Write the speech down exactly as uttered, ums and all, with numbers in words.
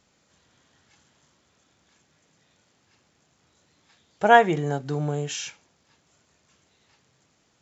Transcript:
правильно думаешь